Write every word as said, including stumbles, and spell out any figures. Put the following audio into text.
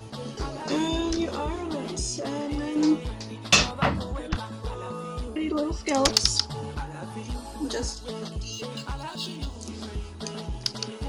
And your armlets, and then pretty little scallops. Just